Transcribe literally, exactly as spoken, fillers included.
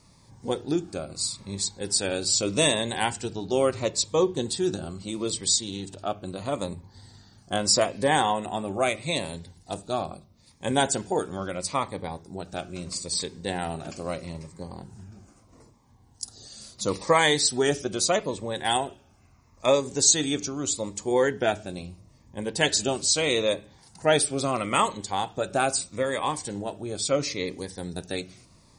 what Luke does. It says, "So then, after the Lord had spoken to them, he was received up into heaven and sat down on the right hand of God." And that's important. We're going to talk about what that means to sit down at the right hand of God. So Christ with the disciples went out of the city of Jerusalem toward Bethany. And the texts don't say that Christ was on a mountaintop, but that's very often what we associate with him, that they